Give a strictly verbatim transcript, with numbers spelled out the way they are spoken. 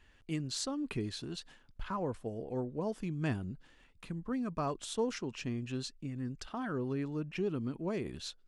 In some cases, powerful or wealthy men can bring about social changes in entirely legitimate ways.